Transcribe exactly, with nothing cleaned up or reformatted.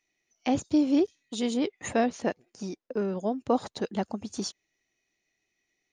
S P V G G Firth qui euh, remporte la compétition.